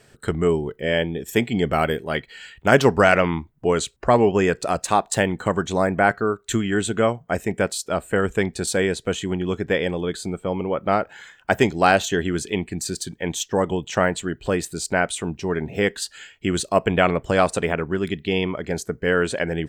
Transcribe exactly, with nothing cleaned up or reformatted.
Camus. And thinking about it, like Nigel Bradham was probably a, a top ten coverage linebacker two years ago. I think that's a fair thing to say, especially when you look at the analytics in the film and whatnot. I think last year he was inconsistent and struggled trying to replace the snaps from Jordan Hicks. He was up and down in the playoffs. That he had a really good game against the Bears, and then he